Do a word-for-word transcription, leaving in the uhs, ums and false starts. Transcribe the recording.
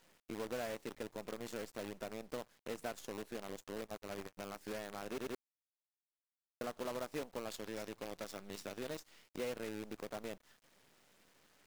y volver a decir que el compromiso de este ayuntamiento es dar solución a los problemas de la vivienda en la ciudad de Madrid, la colaboración con la sociedad y con otras administraciones, y ahí reivindico también